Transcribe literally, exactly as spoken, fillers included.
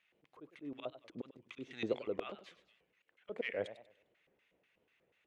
quickly what, what inflation is all about. Okay, guys.